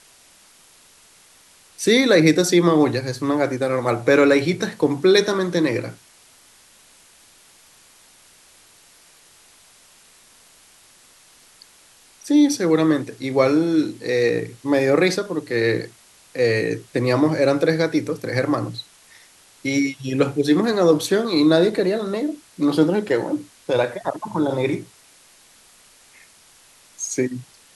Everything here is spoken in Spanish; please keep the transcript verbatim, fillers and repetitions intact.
Sí, la hijita sí maulla, es una gatita normal, pero la hijita es completamente negra. Sí, seguramente. Igual eh, me dio risa porque eh, teníamos, eran tres gatitos, tres hermanos, y, y los pusimos en adopción y nadie quería la negra. Nosotros, qué bueno, ¿será que vamos con la negrita? Sí.